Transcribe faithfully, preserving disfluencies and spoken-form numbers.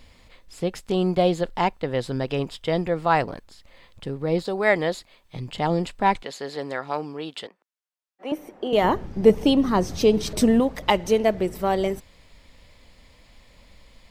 sixteen days of activism against gender violence to raise awareness and challenge practices in their home region. This year, the theme has changed to look at gender-based violence